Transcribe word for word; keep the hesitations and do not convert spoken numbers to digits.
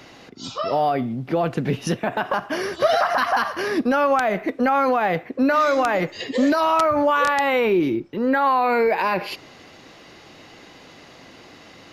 Oh, you got to be. No way! No way! No way! No way! No action.